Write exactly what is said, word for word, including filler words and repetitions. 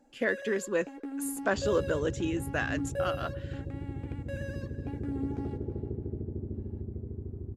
characters with special abilities that uh